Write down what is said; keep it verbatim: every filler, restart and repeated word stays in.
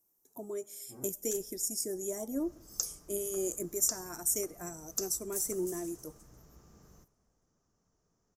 como este ejercicio diario eh, empieza a, hacer, a transformarse en un hábito.